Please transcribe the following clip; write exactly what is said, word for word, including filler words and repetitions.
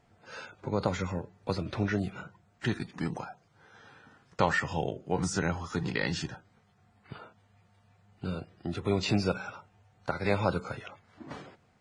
不过到时候我怎么通知你们？这个你不用管，到时候我们自然会和你联系的。那你就不用亲自来了，打个电话就可以了。